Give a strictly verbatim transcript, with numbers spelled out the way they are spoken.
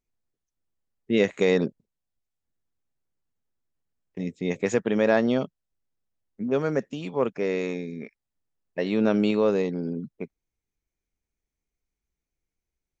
Sí, es que, el- sí, sí, es que ese primer año yo me metí porque hay un amigo del, que